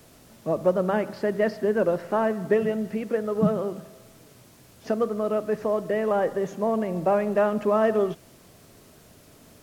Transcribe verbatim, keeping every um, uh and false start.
What Brother Mike said yesterday, there are five billion people in the world. Some of them are up before daylight this morning, bowing down to idols.